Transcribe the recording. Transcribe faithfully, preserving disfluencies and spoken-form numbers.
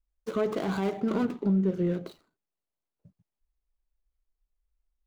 heute erhalten und unberührt.